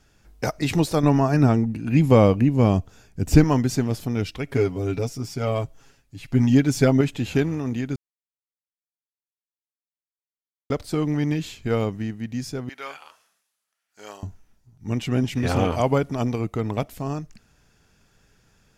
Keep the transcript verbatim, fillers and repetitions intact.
Ja, ich muss da nochmal einhaken. Riva, Riva, erzähl mal ein bisschen was von der Strecke, weil das ist ja, ich bin jedes Jahr möchte ich hin und jedes klappt es irgendwie nicht. Ja, wie, wie dies Jahr wieder. Ja. Manche Menschen müssen ja. halt arbeiten, andere können Rad fahren.